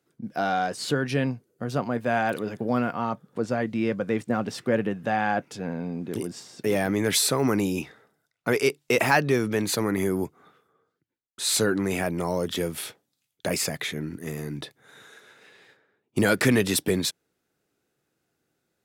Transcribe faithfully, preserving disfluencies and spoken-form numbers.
uh, surgeon or something like that. It was like one op was idea, but they've now discredited that, and it was yeah. I mean, there's so many. I mean, it it had to have been someone who certainly had knowledge of dissection, and you know, it couldn't have just been